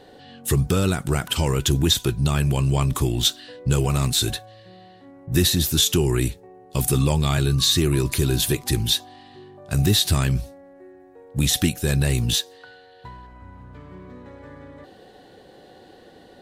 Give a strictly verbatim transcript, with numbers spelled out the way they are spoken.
From burlap-wrapped horror to whispered nine one one calls, no one answered. This is the story of the Long Island serial killer's victims, and this time, we speak their names.